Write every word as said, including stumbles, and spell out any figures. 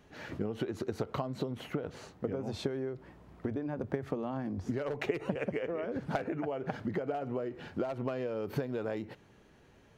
You know, so it's, it's a constant stress. But that's to show you, we didn't have to pay for limes. Yeah, okay. Right? I didn't want, because that's my, that's my uh, thing that I,